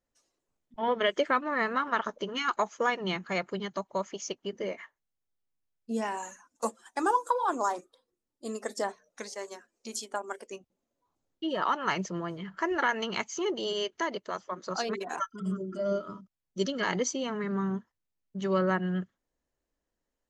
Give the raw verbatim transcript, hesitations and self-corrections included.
Oh, berarti kamu memang marketingnya offline ya, kayak punya toko fisik gitu ya? Iya. Oh, emang kamu online? Ini kerja kerjanya digital marketing. Iya, online semuanya. Kan running ads-nya di tadi platform Oh sosmed, iya. platform Google. Jadi nggak ada sih yang memang jualan